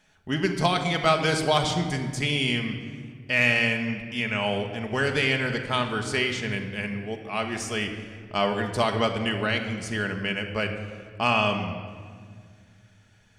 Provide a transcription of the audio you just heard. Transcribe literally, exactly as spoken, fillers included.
We've been talking about this Washington team and, you know, and where they enter the conversation. And, and we'll, obviously, uh, we're going to talk about the new rankings here in a minute. But um,